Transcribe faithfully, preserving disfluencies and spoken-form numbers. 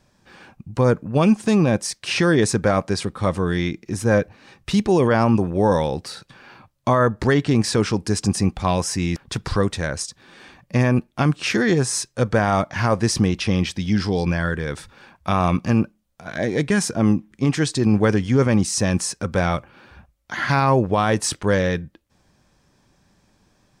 But one thing that's curious about this recovery is that people around the world are breaking social distancing policies to protest. And I'm curious about how this may change the usual narrative. Um, and I, I guess I'm interested in whether you have any sense about how widespread